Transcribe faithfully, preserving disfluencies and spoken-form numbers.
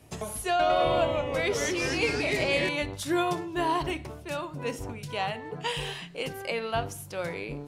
So we're shooting a dramatic film this weekend. It's a love story.